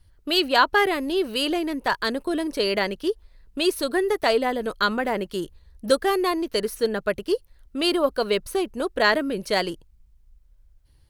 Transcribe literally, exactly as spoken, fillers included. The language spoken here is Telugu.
మీ వ్యాపారాన్ని వీలైనంత అనుకూలం చేయడానికి, మీ సుగంధ తైలాలను అమ్మడానికి దుకాణాన్ని తెరుస్తున్నప్పటికీ, మీరు ఒక వెబ్సైట్ను ప్రారంభించాలి.